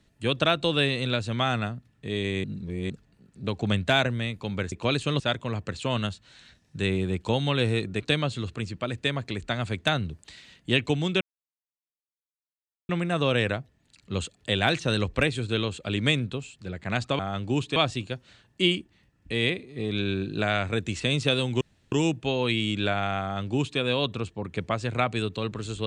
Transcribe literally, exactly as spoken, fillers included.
Yo trato de, en la semana, eh, de documentarme, conversar, cuáles son los con las personas, de, de cómo les, de temas, los principales temas que le están afectando. Y el común denominador era los, el alza de los precios de los alimentos, de la canasta, la angustia básica y eh, el, la reticencia de un grupo y la angustia de otros porque pase rápido todo el proceso